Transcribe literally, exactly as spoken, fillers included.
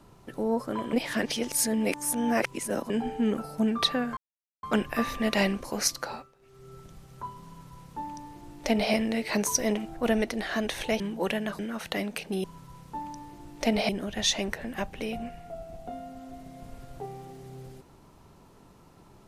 Ohren und ich fand jetzt zunächst mal diese Runden runter und öffne deinen Brustkorb. Deine Hände kannst du in oder mit den Handflächen oder nach unten auf deinen Knie, deine Hände oder Schenkeln ablegen.